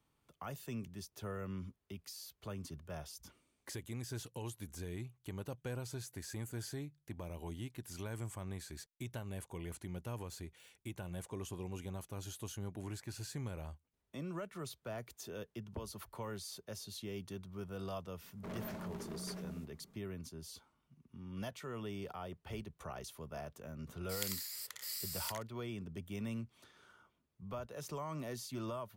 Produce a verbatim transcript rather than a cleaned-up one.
I think this term explains it best. Ξεκίνησες ως ντι τζέι και μετά πέρασες στη σύνθεση, την παραγωγή και τις live εμφανίσεις. Ήταν εύκολη αυτή η μετάβαση? Ήταν εύκολος ο δρόμος για να φτάσεις στο σημείο που βρίσκεσαι σήμερα? In retrospect, uh, it was of course associated with a lot of difficulties and experiences. Naturally, I paid a price for that and learned it the hard way in the beginning. But as long as you love